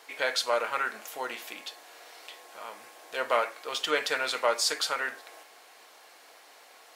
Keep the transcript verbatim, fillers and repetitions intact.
apex about one hundred forty feet. Um, they're about, those two antennas are about six hundred